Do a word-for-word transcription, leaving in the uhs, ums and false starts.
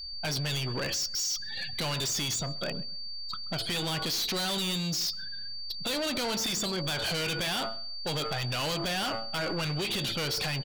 as many risks going to see something. I feel like Australians, they want to go and see something they've heard about or that they know about. I, when Wicked first came